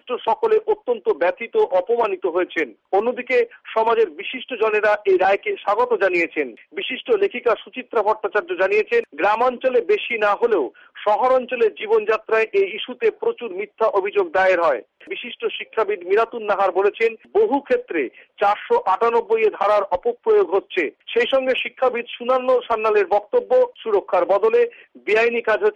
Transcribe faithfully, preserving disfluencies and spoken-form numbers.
সকলে অত্যন্ত ব্যথিত অপমানিত হয়েছেন। অন্যদিকে সমাজের বিশিষ্ট জনেরা এই রায়কে স্বাগত জানিয়েছেন। বিশিষ্ট লেখিকা সুচিত্রা ভট্টাচার্য জানিয়েছেন, গ্রামাঞ্চলে বেশি না হলেও শহর অঞ্চলের জীবনযাত্রায় এই ইস্যুতে প্রচুর মিথ্যা অভিযোগ দায়ের হয়। বিশিষ্ট শিক্ষাবিদ মিরাতুন নাহার বলেছেন, বহু ক্ষেত্রে চারশো আটানব্বই এ ধারার অপপ্রয়োগ হচ্ছে। সেই সঙ্গে শিক্ষাবিদ সুনান্ন সান্যালের বক্তব্য, সুরক্ষার বদলে বেআইনি কাজ হচ্ছে।